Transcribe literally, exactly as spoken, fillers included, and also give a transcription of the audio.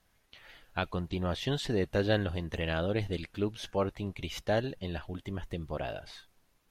A continuación se detallan los entrenadores del Club Sporting Cristal en las últimas temporadas.